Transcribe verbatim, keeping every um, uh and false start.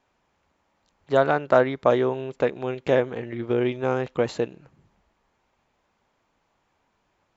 Jalan Tari Payong Stagmont Camp and Riverina Crescent